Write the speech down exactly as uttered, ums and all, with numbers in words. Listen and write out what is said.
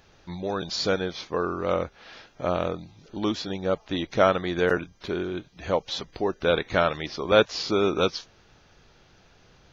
more incentives for uh, uh, loosening up the economy there to, to help support that economy. So that's uh, that's